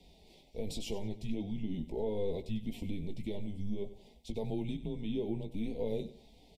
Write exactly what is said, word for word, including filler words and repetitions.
af en sæson, at de har udløb, og, og de ikke vil forlænge, og de gerne vil videre. Så der må jo ligge noget mere under det, og alt